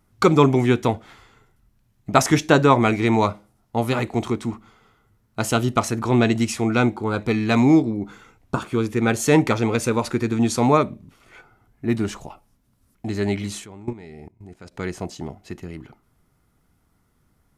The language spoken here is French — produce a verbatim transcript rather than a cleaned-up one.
comme dans le bon vieux temps. Parce que je t'adore malgré moi, envers et contre tout. Asservi par cette grande malédiction de l'âme qu'on appelle l'amour, ou par curiosité malsaine, car j'aimerais savoir ce que t'es devenu sans moi. Les deux, je crois. Les années glissent sur nous, mais n'effacent pas les sentiments. C'est terrible.